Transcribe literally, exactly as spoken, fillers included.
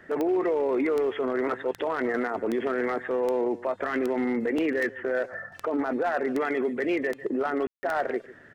Lavoro, io sono rimasto otto anni a Napoli, io sono rimasto quattro anni con Benitez, con Mazzarri, due anni con Benitez, l'anno di Sarri,